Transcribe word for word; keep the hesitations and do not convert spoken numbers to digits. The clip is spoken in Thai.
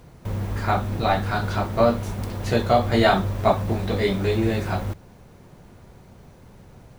ครับหลายครั้งครับก็เชิญก็พยายามปรับปรุงตัวเองเรื่อยๆครับ